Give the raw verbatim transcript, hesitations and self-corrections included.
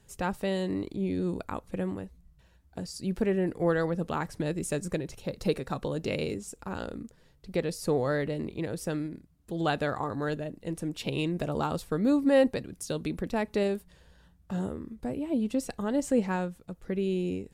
stuff in, you outfit him with a, you put it in order with a blacksmith. He says it's going to t- take a couple of days um, to get a sword and, you know, some leather armor that and some chain that allows for movement, but it would still be protective. Um, but yeah, you just honestly have a pretty